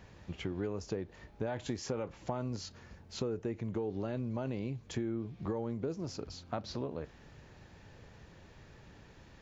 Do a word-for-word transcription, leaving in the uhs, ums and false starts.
to real estate. They actually set up funds so that they can go lend money to growing businesses. Absolutely.